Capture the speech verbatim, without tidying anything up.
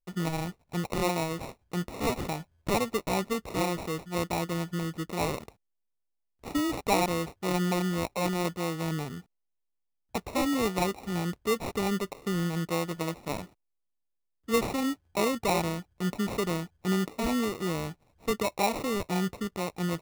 of men and other lives in Persia, part of the early places where Babylon of Media played. Two status where men were honorable women. Upon your right hand did stand the queen and gold of Ophir. Listen, O daughter, and consider, and incline your ear, so that also your own people and your